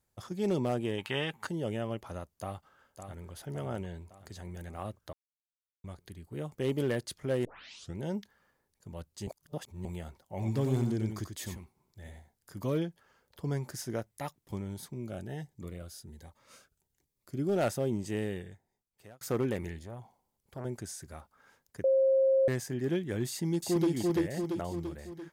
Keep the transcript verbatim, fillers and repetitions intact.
흑인 음악에게 큰 영향을 받았다라는 걸 설명하는 그 장면에 나왔던 음악들이고요. Baby Let's Play는 그 멋진 공연, 엉덩이 흔드는 그 춤, 네, 그걸 톰 행크스가 딱 보는 순간의 노래였습니다. 그리고 나서 이제 계약서를 내밀죠. 톰 행크스가 그 쓸 일을 열심히 꼬드길 때 나온 노래.